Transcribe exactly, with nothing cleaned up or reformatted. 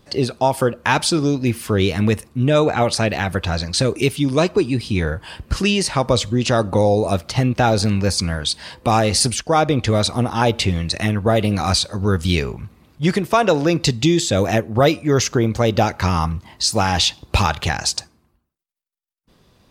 is offered absolutely free and with no outside advertising. So if you like what you hear, please help us reach our goal of ten thousand listeners by subscribing to us on iTunes and writing us a review. You can find a link to do so at writeyourscreenplay.com slash podcast.